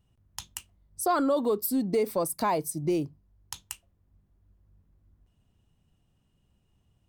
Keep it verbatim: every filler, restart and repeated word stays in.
Sun no go too dey for sky today.